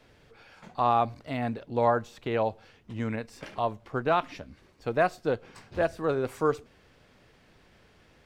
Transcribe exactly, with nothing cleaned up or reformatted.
uh, and large-scale units of production. So that's the that's really the first